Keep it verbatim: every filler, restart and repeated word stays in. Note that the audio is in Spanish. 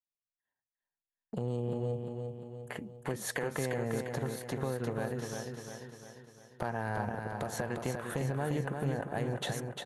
Mm, pues creo que otros tipos de lugares para pasar el tiempo fin de semana, yo creo que hay muchas,